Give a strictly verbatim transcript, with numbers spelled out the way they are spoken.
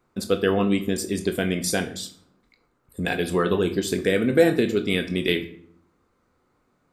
but their one weakness is defending centers. And that is where the Lakers think they have an advantage with the Anthony Davis